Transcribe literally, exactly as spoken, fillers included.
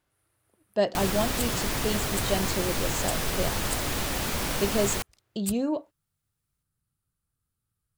But I want you to please be gentle with yourself here, because you